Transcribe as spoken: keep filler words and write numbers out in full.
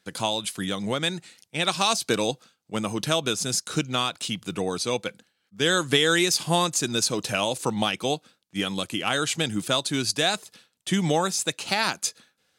the college for young women, and a hospital when the hotel business could not keep the doors open. There are various haunts in this hotel, from Michael, the unlucky Irishman who fell to his death, to Morris the cat.